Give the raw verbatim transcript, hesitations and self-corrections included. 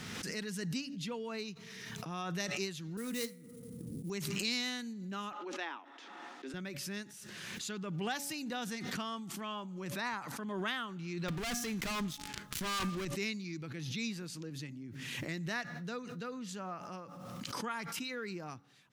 It is a deep joy uh, that is rooted within, not without. Does that make sense? So the blessing doesn't come from without, from around you. The blessing comes from within you because Jesus lives in you. And that those, those uh, uh, criteria